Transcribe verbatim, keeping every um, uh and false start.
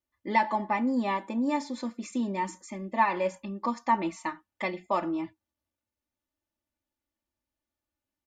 La compañía tenía sus oficinas centrales en Costa Mesa, California.